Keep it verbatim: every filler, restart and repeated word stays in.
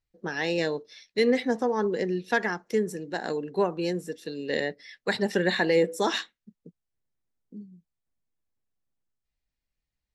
معايا و... لان احنا طبعا الفجعة بتنزل بقى والجوع بينزل في ال... واحنا في الرحلات، صح؟